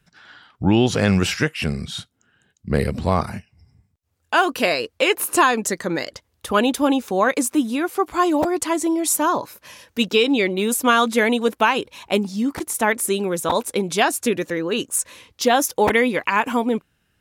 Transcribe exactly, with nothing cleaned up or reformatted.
Rules and restrictions may apply. Okay, it's time to commit. twenty twenty-four is the year for prioritizing yourself. Begin your new smile journey with Byte, and you could start seeing results in just two to three weeks. Just order your at-home